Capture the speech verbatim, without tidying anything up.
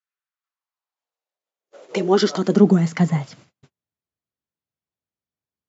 Ты можешь что-то другое сказать?